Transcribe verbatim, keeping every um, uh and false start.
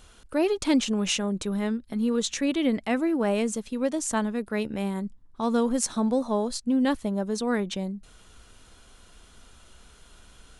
Great attention was shown to him, and he was treated in every way as if he were the son of a great man, although his humble host knew nothing of his origin.